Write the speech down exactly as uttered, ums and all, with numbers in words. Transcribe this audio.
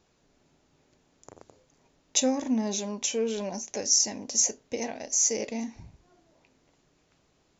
черная жемчужина сто семьдесят первая серия